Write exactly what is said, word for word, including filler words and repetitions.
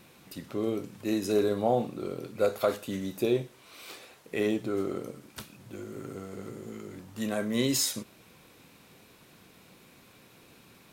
un petit peu des éléments de, d'attractivité et de, de dynamisme.